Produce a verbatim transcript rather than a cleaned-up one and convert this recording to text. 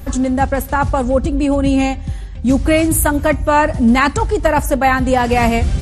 निंदा प्रस्ताव पर वोटिंग भी होनी है। यूक्रेन संकट पर नाटो की तरफ से बयान दिया गया है।